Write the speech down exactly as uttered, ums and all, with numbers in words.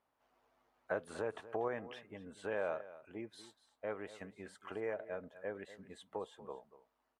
At that point in their lives, everything is clear and everything is possible.